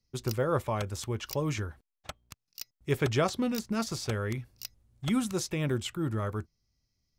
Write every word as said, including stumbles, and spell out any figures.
just to verify the switch closure. If adjustment is necessary, use the standard screwdriver.